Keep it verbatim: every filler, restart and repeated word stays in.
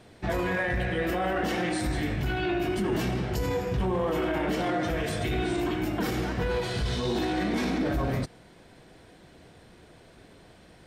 I would like the large iced tea. Two. Two uh, large iced teas. Okay.